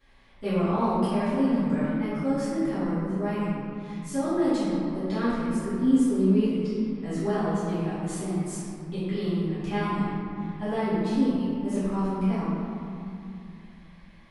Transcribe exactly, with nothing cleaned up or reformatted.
They were all carefully numbered and closely covered with writing, so illegible that Dantes could easily read it, as well as make out the sense, it being in Italian, a language he, as a Provençal,